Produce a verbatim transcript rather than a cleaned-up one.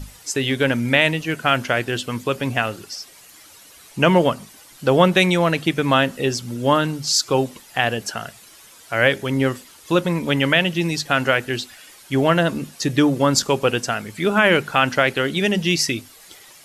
So you're going to manage your contractors when flipping houses. Number one, the one thing you want to keep in mind is one scope at a time. All right, when you're flipping, when you're managing these contractors, you want them to do one scope at a time. If you hire a contractor or even a G C,